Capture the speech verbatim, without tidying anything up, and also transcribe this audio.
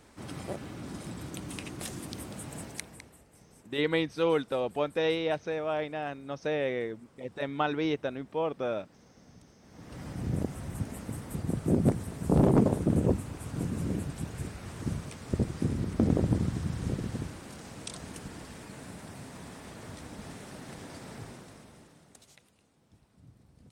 Dime insulto, ponte ahí a hacer vainas, no sé, que estén mal vistas, no importa.